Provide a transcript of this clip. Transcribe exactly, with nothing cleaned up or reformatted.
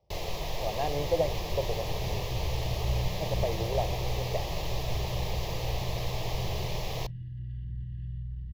ก่อนหน้านี้ก็ยังตัวปกติถ้าจะไปรู้อะไรที่แก่